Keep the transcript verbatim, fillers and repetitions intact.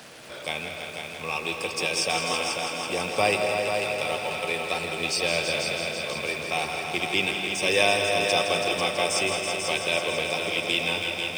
Kan melalui kerjasama yang baik antara pemerintah Indonesia dan pemerintah Filipina. Saya mengucapkan terima kasih kepada pemerintah Filipina